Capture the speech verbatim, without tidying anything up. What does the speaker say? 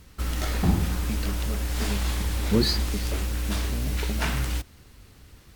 Tschüss.